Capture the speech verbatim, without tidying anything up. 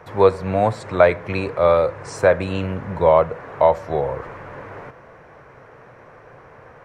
It was most likely a Sabine god of war.